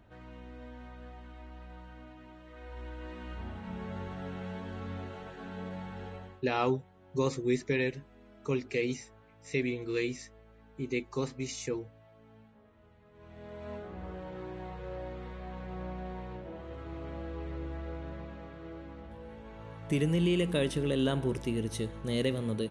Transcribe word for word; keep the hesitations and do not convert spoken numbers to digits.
Law, Ghost Whisperer, Cold Case, Saving Grace y The Cosby Show. തിരുനെല്ലിയിലെ കാഴ്ചകളെല്ലാം പൂർത്തീകരിച്ച് നേരെ വന്നത്